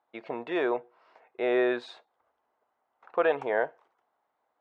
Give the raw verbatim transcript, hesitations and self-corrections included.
you can do is put in here